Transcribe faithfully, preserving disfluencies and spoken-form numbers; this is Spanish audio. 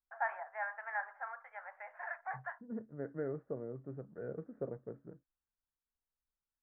sabía, realmente me lo han dicho mucho y ya me sé esa respuesta. Me, me gustó, me gustó esa, me gustó esa respuesta.